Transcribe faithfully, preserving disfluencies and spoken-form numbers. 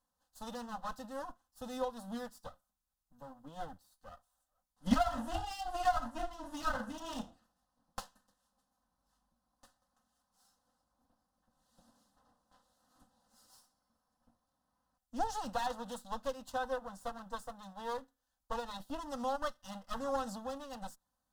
So they don't know what to do, so they do all this weird stuff. The weird stuff. V R Vini! V R Vini! V R Vini! Usually guys will just look at each other when someone does something weird, but in a heat in the moment and everyone's winning and the